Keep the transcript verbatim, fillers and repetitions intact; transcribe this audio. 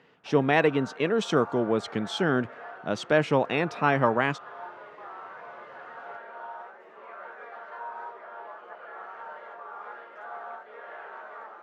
Showmadigan's inner circle was concerned. A special anti-harassment